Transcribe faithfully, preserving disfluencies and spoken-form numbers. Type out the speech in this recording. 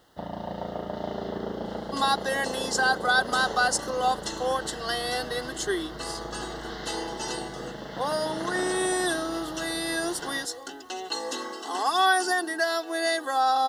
On my bare knees, I'd ride my bicycle off the porch and land in the trees. Oh, wheels, wheels, wheels, always ended up with a rock.